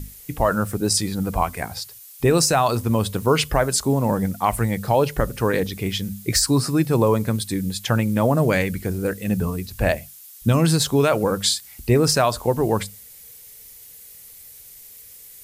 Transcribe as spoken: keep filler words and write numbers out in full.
partner for this season of the podcast. De La Salle is the most diverse private school in Oregon, offering a college preparatory education exclusively to low-income students, turning no one away because of their inability to pay. Known as the school that works, De La Salle's corporate works